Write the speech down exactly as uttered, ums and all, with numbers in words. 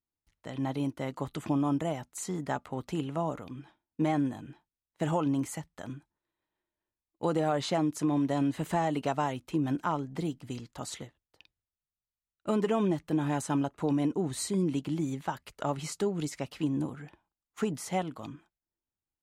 När det inte gått att få någon rätsida på tillvaron, männen, förhållningssätten. Och det har känts som om den förfärliga vargtimmen aldrig vill ta slut. Under de nätterna har jag samlat på mig en osynlig livvakt av historiska kvinnor, skyddshelgon.